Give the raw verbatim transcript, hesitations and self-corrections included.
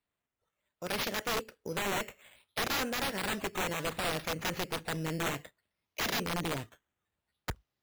Horrexegatik, udalek herri ondare garrantzitsuena bezala txertatzen zituzten mendiak, herri mendiak.